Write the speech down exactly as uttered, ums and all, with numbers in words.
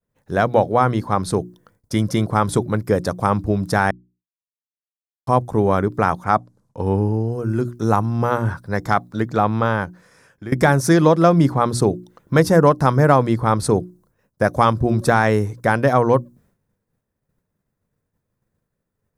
แล้วบอกว่ามีความสุขจริงๆความสุขมันเกิดจากความภูมิใจครอบครัวหรือเปล่าครับโอ้ลึกล้ำมากนะครับลึกล้ำมากหรือการซื้อรถแล้วมีความสุขไม่ใช่รถทำให้เรามีความสุขแต่ความภูมิใจการได้เอารถ